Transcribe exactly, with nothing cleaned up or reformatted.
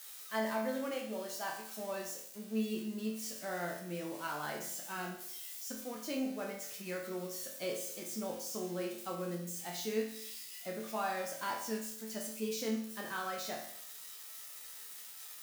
And I really want to acknowledge that because we need our male allies. Um, supporting women's career growth, it's, it's not solely a women's issue. It requires active participation and allyship.